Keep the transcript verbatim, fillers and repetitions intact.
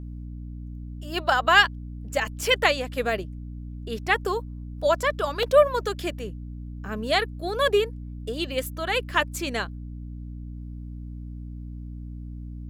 এ বাবা, যাচ্ছেতাই একেবারে! এটা তো পচা টমেটোর মতো খেতে। আমি আর কোনোদিন এই রেস্তোরাঁয় খাচ্ছি না।